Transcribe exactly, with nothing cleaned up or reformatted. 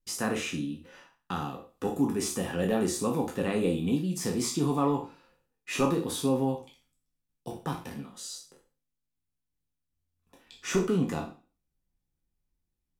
starší a pokud byste hledali slovo, které jej nejvíce vystihovalo, šlo by o slovo opatrnost. Šupinka